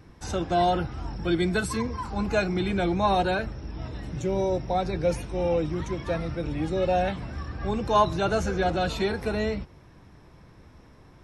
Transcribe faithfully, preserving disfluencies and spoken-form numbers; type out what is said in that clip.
सरदार बलविंदर सिंह, उनका एक मिली नगमा आ रहा है जो पाँच अगस्त को यूट्यूब चैनल पर रिलीज हो रहा है। उनको आप ज्यादा से ज्यादा शेयर करें।